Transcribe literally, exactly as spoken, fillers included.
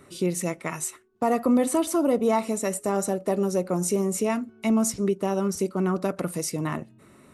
dirigirse a casa. Para conversar sobre viajes a estados alternos de conciencia, hemos invitado a un psiconauta profesional,